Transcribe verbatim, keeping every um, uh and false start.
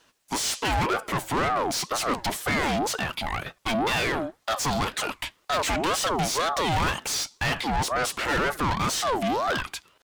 The speed of performance is with the fans, Acura. And now, it's electric. Introducing the Z D X, Acura's most powerful S U V yet.